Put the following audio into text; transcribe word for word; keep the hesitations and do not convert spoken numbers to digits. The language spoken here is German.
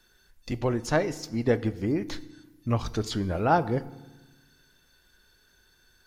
Die Polizei ist weder gewillt noch dazu in der Lage,